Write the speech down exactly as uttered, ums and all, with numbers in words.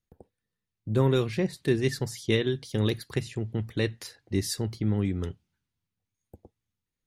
Dans leurs gestes essentiels tient l'expression complète des sentiments humains.